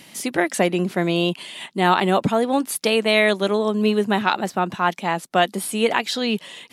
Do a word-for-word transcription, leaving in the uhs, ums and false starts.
Super exciting for me. Now, I know it probably won't stay there, little old me with my Hot Mess Mom podcast, but to see it actually